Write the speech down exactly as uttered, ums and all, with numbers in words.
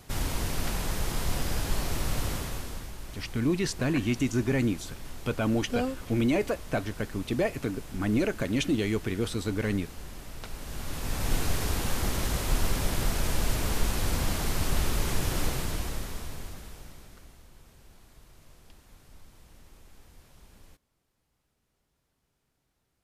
Что люди стали ездить за границу. Потому что да. у меня это, так же, как и у тебя, эта манера, конечно, я ее привез из-за границы.